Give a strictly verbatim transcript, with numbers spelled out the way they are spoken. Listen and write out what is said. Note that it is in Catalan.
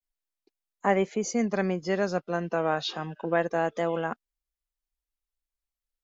Edifici entre mitgeres de planta baixa, amb coberta de teula.